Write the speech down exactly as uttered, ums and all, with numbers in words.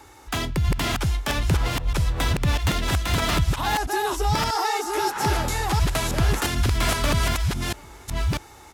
Hayatınıza